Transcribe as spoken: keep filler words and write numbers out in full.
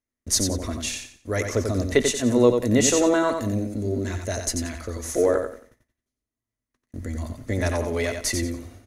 some more punch. Right-click on the pitch envelope initial amount, and we'll map that to macro four. Bring, all, bring that all the way up to